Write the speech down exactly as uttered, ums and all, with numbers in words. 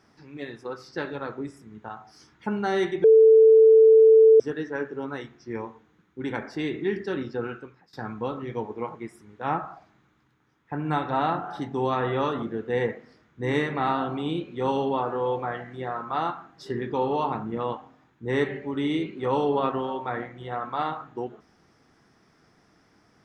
장면에서 시작을 하고 있습니다. 한나의 기도 이 절에 잘 드러나 있지요. 우리 같이 일 절, 이 절을 좀 다시 한번 읽어보도록 하겠습니다. 한나가 기도하여 이르되 내 마음이 여호와로 말미암아 즐거워하며 내 뿔이 여호와로 말미암아 높